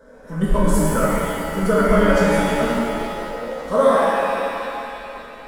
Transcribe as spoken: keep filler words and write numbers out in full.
군립하고 있습니다. 등산을 파괴하지 않습니다. 가라!